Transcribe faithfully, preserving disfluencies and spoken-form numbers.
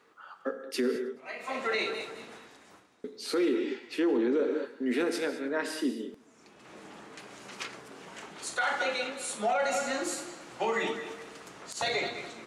而就所以，其实我觉得女生的情感更加细腻。Start taking small decisions boldly. Second.